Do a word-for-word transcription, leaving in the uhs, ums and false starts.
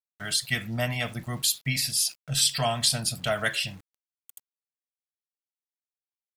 give many of the group's pieces a strong sense of direction.